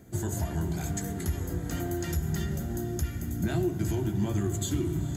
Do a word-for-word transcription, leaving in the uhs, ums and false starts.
For Farmer Patrick. Now a devoted mother of two,